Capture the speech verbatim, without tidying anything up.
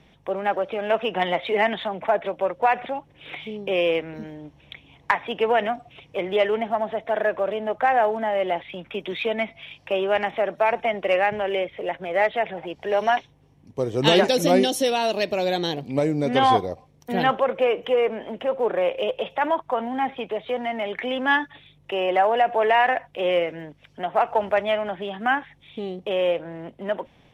por una cuestión lógica, en la ciudad no son cuatro por cuatro. Sí. Eh, así que bueno, el día lunes vamos a estar recorriendo cada una de las instituciones que iban a ser parte, entregándoles las medallas, los diplomas. Por eso, no ah, hay, entonces no, hay, no se va a reprogramar. No hay una tercera. No, claro. no porque, ¿qué, qué ocurre? Eh, estamos con una situación en el clima que la ola polar eh, nos va a acompañar unos días más. Sí. Eh, no